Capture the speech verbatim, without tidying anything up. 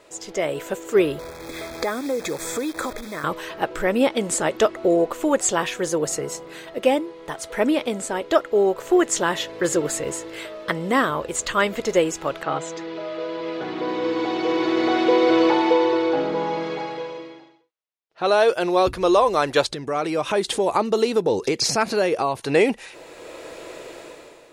today for free. Download your free copy now at premierinsight.org forward slash resources. Again, that's premierinsight.org forward slash resources. And now it's time for today's podcast. Hello and welcome along. I'm Justin Brierley, your host for Unbelievable. It's Saturday afternoon.